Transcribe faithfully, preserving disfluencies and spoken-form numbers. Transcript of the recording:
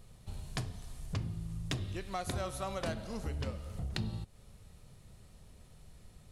Get myself some of that Goofy Duck.